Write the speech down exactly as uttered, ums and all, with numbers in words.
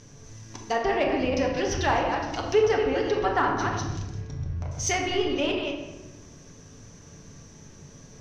that the regulator prescribed a bitter pill to Patanjali. SEBI laid